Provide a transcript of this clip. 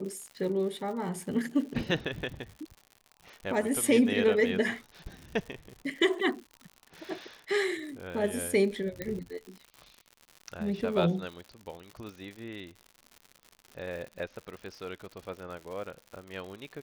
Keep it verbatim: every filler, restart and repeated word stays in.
pelo Shavasana. É Quase muito sempre, na mineira mesmo. verdade. Ai, Quase ai. sempre, na verdade. Ai, Muito bom. Shavasana é muito bom. Inclusive, é, essa professora que eu tô fazendo agora, a minha única